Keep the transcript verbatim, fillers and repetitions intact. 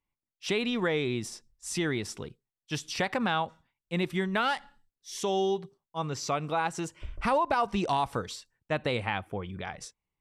Shady Rays, seriously, just check them out. And if you're not sold on the sunglasses, how about the offers that they have for you guys?